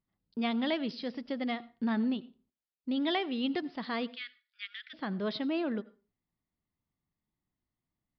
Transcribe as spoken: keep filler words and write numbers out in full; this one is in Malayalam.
ഞങ്ങളെ വിശ്വസിച്ചതിന് നന്ദി. നിങ്ങളെ വീണ്ടും സഹായിക്കാൻ ഞങ്ങൾക്ക് സന്തോഷമേയുള്ളൂ.